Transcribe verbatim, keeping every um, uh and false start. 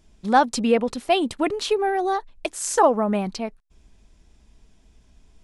Love to be able to faint, wouldn't you, Marilla? It's so romantic.